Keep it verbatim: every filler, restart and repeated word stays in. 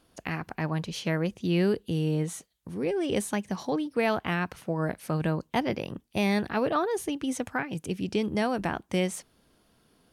app I want to share with you is really it's like the holy grail app for photo editing. And I would honestly be surprised if you didn't know about this.